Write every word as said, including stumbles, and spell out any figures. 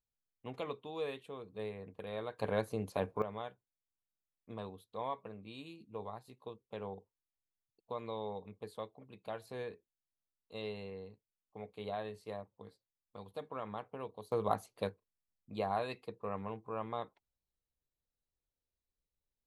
Nunca lo tuve, de hecho, de entré a la carrera sin saber programar. Me gustó, aprendí lo básico, pero cuando empezó a complicarse, eh, como que ya decía, pues, me gusta programar, pero cosas básicas. Ya de que programar un programa